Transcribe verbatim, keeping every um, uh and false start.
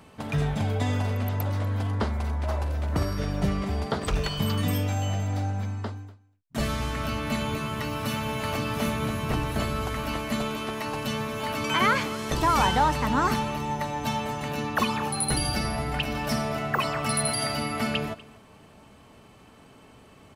どうしたの？